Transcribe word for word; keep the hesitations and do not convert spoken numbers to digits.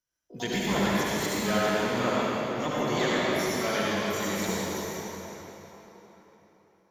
Debido a la exclusividad del condado, no podía participar en otras elecciones.